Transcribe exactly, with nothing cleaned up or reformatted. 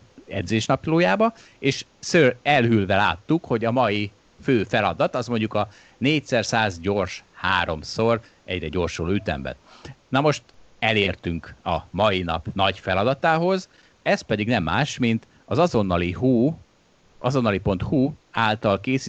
edzésnaplójába, és ször elhűlve láttuk, hogy a mai fő feladat az mondjuk a négyszer-száz gyors háromszor egyre gyorsuló ütemben. Na most elértünk a mai nap nagy feladatához, ez pedig nem más, mint az azonnali hú, azonnali pont hú által készített